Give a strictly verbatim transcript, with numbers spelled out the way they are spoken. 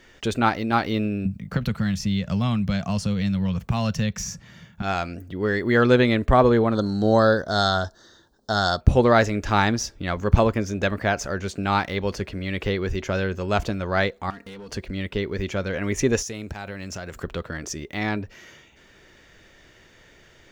just not in, not in cryptocurrency alone, but also in the world of politics. Um, we're, we are living in probably one of the more uh, uh, polarizing times. You know, Republicans and Democrats are just not able to communicate with each other. The left and the right aren't able to communicate with each other. And we see the same pattern inside of cryptocurrency. And